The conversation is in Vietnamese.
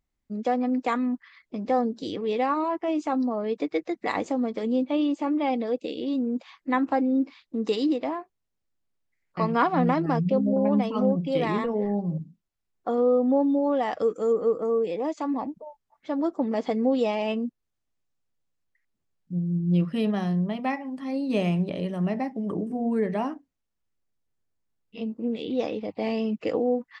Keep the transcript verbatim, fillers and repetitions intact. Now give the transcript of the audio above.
mình cho năm trăm, mình cho một triệu vậy đó, cái xong rồi tích tích tích lại, xong rồi tự nhiên thấy sắm ra nữa chỉ năm phân chỉ gì đó. Còn nói mà nói mà kêu mua này mua kia là luôn. ừ mua mua là ừ ừ ừ ừ vậy đó, xong không xong cuối cùng là thành mua vàng. Nhiều khi mà mấy bác thấy vàng vậy là mấy bác cũng đủ vui rồi đó. Em cũng nghĩ vậy thật ra, kiểu